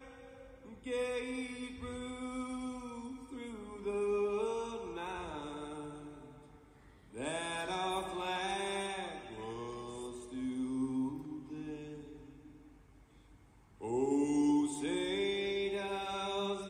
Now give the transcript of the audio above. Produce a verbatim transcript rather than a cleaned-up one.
Gabriel through the night that our flag was still there. Oh, say does